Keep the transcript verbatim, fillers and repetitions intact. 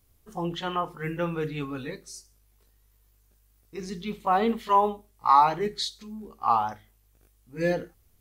function of random variable x is defined from Rx to R, where